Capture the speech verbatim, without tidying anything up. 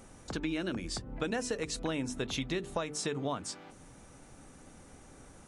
to be enemies. Vanessa explains that she did fight Sid once,